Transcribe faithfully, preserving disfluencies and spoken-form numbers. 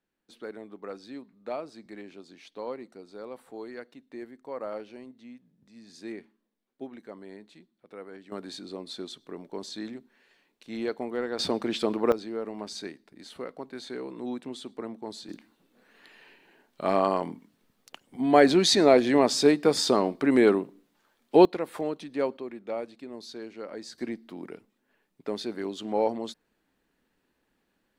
presbiteriana do Brasil, das igrejas históricas, ela foi a que teve coragem de dizer publicamente, através de uma decisão do seu Supremo Concílio, que a Congregação Cristã do Brasil era uma seita. Isso foi, aconteceu no último Supremo Concílio. Ah, mas os sinais de uma seita são, primeiro, outra fonte de autoridade que não seja a Escritura. Então, você vê, os mormons